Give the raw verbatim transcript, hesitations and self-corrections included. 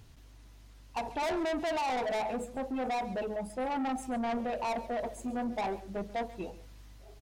Actualmente la obra es propiedad del Museo Nacional de Arte Occidental de Tokio.